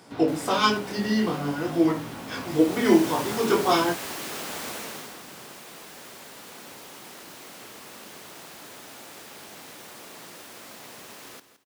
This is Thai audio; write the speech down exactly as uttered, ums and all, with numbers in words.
ผมสร้างที่นี่มานะคุณผมไม่อยู่ก่อนที่คุณจะมา